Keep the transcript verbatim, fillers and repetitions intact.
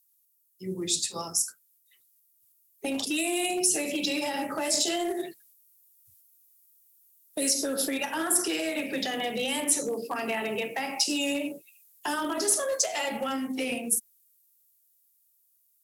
you wish to ask. Thank you. So if you do have a question, please feel free to ask it. If we don't have the answer, we'll find out and get back to you. Um, I just wanted to add one thing.